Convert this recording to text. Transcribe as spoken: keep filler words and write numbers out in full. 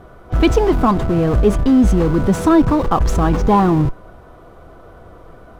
Fitting the front wheel is easier with the cycle upside down.